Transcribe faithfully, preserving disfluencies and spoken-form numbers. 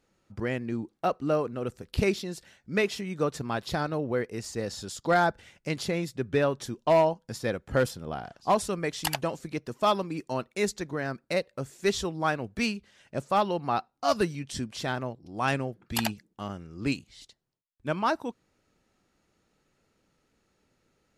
brand new upload notifications, make sure you go to my channel where it says subscribe and change the bell to all instead of personalized. Also, make sure you don't forget to follow me on Instagram at official Lionel B and follow my other YouTube channel, Lionel B Unleashed. Now, Michael